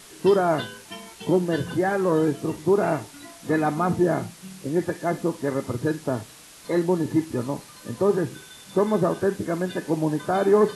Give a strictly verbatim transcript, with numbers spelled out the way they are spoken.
estructura comercial o de estructura de la mafia, en este caso que representa el municipio, ¿no? Entonces, somos auténticamente comunitarios.